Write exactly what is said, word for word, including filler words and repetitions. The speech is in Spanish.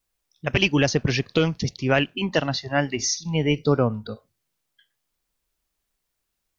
La película se proyectó en Festival Internacional de Cine de Toronto.